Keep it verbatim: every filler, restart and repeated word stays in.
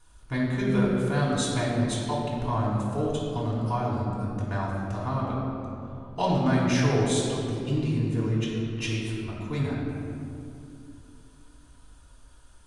Vancouver found the Spaniards occupying a fort on an island at the mouth of the harbour. On the main shore stood the Indian village of Chief Maquinna.